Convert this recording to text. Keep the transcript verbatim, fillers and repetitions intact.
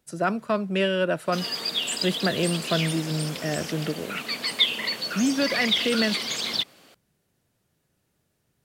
zusammenkommt, mehrere davon, spricht man eben von diesem äh, Syndrom. Wie wird ein Prämenstruell